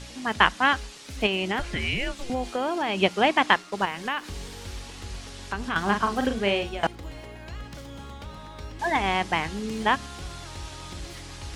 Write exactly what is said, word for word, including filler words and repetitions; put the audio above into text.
Nhưng mà tập á, thì nó sẽ vô cớ mà giật lấy ba tập của bạn đó. Cẩn thận là không có đưa về giờ. Đó là bạn đã